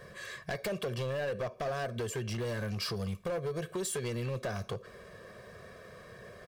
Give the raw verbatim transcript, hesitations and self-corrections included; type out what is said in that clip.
accanto al generale Pappalardo e ai suoi gilet arancioni. Proprio per questo viene notato